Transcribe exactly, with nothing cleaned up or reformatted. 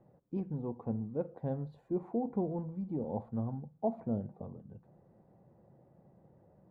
Ebenso können Webcams für Foto- und Videoaufnahmen offline verwendet werden.